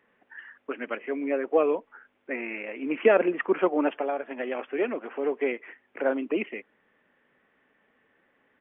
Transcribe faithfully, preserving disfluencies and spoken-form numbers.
pues me pareció muy adecuado eh, iniciar el discurso con unas palabras en gallego asturiano, que fue lo que realmente hice.